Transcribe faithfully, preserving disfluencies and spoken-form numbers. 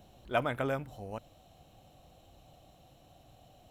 แล้วมันก็เริ่มโพสต์